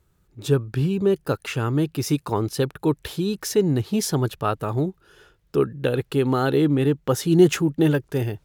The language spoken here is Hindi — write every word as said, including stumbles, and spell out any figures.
जब भी मैं कक्षा में किसी कॉन्सेप्ट को ठीक से नहीं समझ पाता हूँ तो डर के मारे मेरे पसीने छूटने लगते हैं।